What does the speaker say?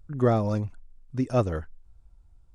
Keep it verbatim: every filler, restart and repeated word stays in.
growling, the other.